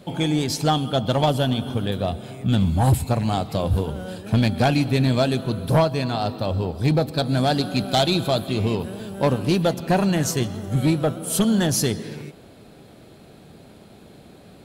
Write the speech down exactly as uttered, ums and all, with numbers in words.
के लिए इस्लाम का दरवाज़ा नहीं खुलेगा। हमें माफ़ करना आता हो, हमें गाली देने वाले को दुआ देना आता हो, गीबत करने वाले की तारीफ आती हो, और गीबत करने से, गीबत सुनने से